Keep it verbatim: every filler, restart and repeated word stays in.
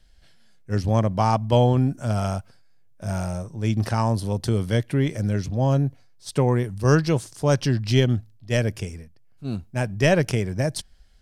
There's one of Bob Bone uh, uh, leading Collinsville to a victory, and there's one story, Virgil Fletcher Gym dedicated. Hmm. Not dedicated, that's